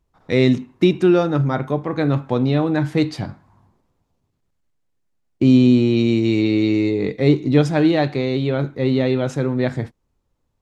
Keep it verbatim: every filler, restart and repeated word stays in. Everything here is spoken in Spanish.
El título nos marcó porque nos ponía una fecha y e- yo sabía que ella, ella iba a hacer un viaje.